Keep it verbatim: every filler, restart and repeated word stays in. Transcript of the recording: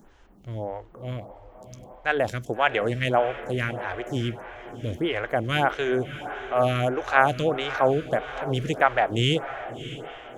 อ๋อ ก็ นั่นแหละครับ ผมว่าเดี๋ยวยังไงเราพยายามหาวิธีบอกพี่เอกแล้วกันว่า คือ เอ่อ ลูกค้าโต๊ะนี้เขาแบบ ถ้ามีพฤติกรรมแบบนี้